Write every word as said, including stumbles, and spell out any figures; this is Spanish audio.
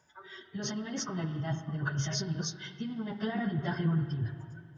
Los animales con la habilidad de localizar sonidos tienen una clara ventaja evolutiva.